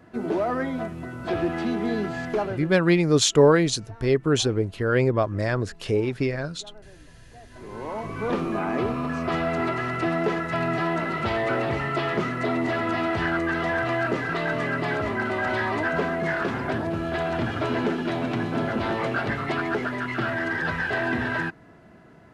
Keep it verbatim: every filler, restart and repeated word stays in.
Have you been reading those stories that the papers have been carrying about Mammoth Cave, he asked. Oh, good night.